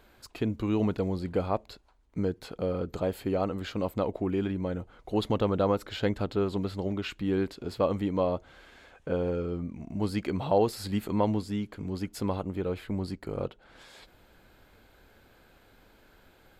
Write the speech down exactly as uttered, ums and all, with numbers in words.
als Kind Berührung mit der Musik gehabt. Mit äh, drei, vier Jahren irgendwie schon auf einer Ukulele, die meine Großmutter mir damals geschenkt hatte, so ein bisschen rumgespielt. Es war irgendwie immer äh, Musik im Haus, es lief immer Musik. Im Musikzimmer hatten wir, da habe ich viel Musik gehört.